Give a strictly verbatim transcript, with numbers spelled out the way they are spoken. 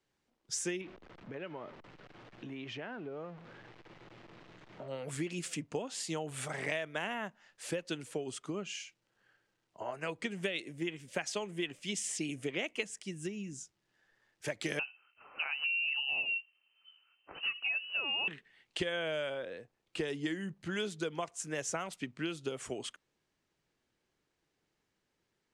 C'est, ben là, moi, les gens, là, on vérifie pas s'ils ont vraiment fait une fausse couche. On n'a aucune vé- vé- façon de vérifier si c'est vrai qu'est-ce qu'ils disent. Fait que... que qu'il y a eu plus de morts de naissance puis plus de fausses couches.